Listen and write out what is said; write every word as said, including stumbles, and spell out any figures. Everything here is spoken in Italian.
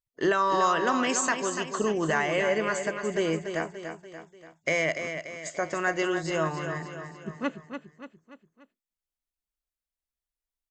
L'ho l'ho messa così cruda, è è rimasta crudetta. È è stata una delusione.